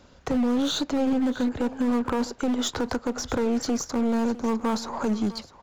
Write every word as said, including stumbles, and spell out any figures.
Ты можешь ответить на конкретный вопрос или что-то как с правительством на этот вопрос уходить?